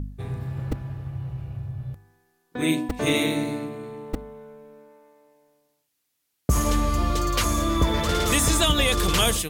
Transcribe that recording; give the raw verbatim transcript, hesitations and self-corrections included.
We here. This is only a commercial.